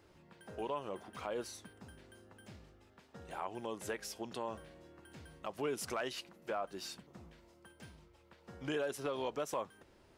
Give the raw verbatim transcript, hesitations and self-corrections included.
Oder? Ja, Kukais. Ja, hundertsechs runter. Obwohl, ist gleichwertig. Ne, da ist es ja sogar besser.